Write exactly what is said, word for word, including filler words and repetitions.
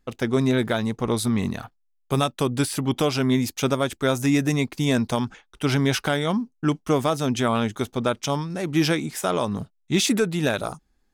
zawartego nielegalnie porozumienia. Ponadto dystrybutorzy mieli sprzedawać pojazdy jedynie klientom, którzy mieszkają lub prowadzą działalność gospodarczą najbliżej ich salonu. Jeśli do dealera